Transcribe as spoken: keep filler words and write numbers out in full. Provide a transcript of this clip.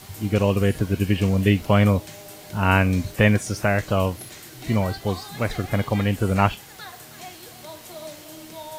you get all the way to the Division One League final, and then it's the start of, you know, I suppose Wexford kind of coming into the national